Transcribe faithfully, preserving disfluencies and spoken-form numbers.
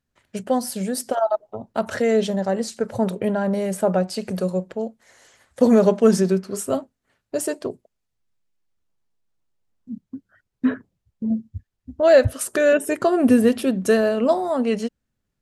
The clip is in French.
Je pense juste à, après généraliste, je peux prendre une année sabbatique de repos pour me reposer de tout ça. Mais c'est tout. Ouais, parce que c'est quand même des études euh, longues et difficiles.